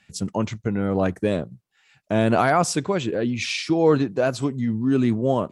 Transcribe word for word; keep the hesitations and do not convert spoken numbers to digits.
It's an entrepreneur like them. And I asked the question, are you sure that that's what you really want?